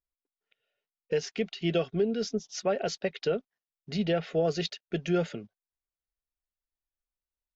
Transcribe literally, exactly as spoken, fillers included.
Es gibt jedoch mindestens zwei Aspekte, die der Vorsicht bedürfen.